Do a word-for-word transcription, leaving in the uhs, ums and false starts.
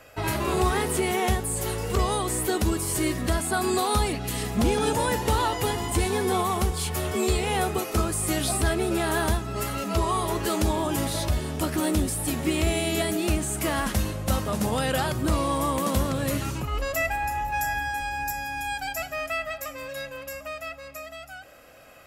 Мой отец, просто будь всегда со мной. Милый мой папа, день и ночь небо просишь за меня. Бога молишь, поклонюсь тебе я низко, папа мой родной.